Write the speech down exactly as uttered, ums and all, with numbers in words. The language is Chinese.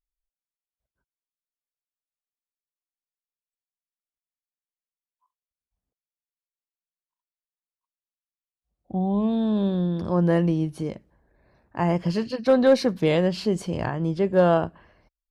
嗯，我能理解。哎，可是这终究是别人的事情啊，你这个